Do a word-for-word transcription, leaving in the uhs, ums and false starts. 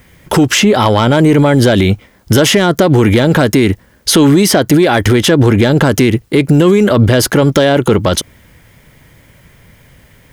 खुबशीं आव्हानां निर्माण जालीं, जशें आतां भुरग्यां खातीर, सव्वी सातवी आठवेच्या भुरग्यां खातीर एक नवीन अभ्यासक्रम तयार करपाचो.